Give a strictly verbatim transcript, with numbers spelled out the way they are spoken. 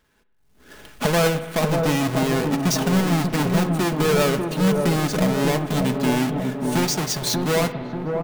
Hello, Father Dan here. If this homily has been helpful, there are a few things I'd like you to do. Firstly, subscribe